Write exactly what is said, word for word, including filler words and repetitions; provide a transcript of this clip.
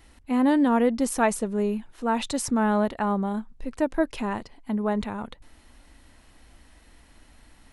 Anna nodded decisively, flashed a smile at Alma, picked up her cat, and went out.